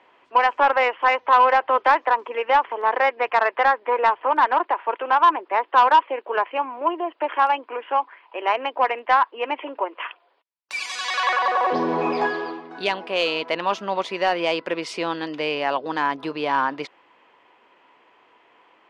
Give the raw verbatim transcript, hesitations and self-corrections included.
Buenas tardes. A esta hora total tranquilidad en la red de carreteras de la zona norte. Afortunadamente, a esta hora circulación muy despejada incluso en la eme cuarenta y eme cincuenta. Y aunque tenemos nubosidad y hay previsión de alguna lluvia